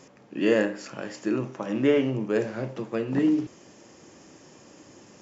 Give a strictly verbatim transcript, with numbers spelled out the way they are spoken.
yes I still finding very hard to finding